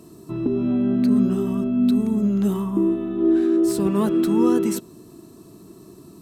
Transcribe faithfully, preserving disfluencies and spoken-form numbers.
Tu no, tu no, sono a tua disposizione.